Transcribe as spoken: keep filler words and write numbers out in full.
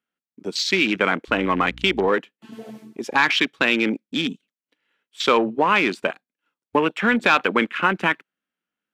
the C that I'm playing on my keyboard is actually playing an E. So why is that? Well, it turns out that when contact